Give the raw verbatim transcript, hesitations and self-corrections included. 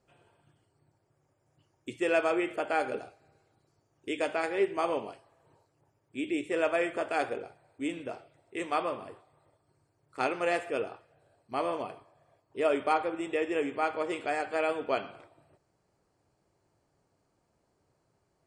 ඉස්සෙල්ලා භවයේත් කතා කළා. ඒ කතා කරේ මමමයි. ඊට ඉස්සෙල්ලා භවයේත් කතා කළා. වින්දා. ඒ මමමයි. කර්ම රැස් කළා. මමමයි. ඒවා විපාක විදිහින් දැවිදිලා විපාක වශයෙන් කයක් කරන් උපන්නා.